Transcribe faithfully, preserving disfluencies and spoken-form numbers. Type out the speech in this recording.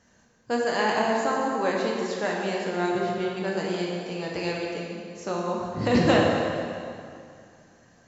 Because I, I have someone who actually described me as a rubbish bin because I eat anything, I take everything. So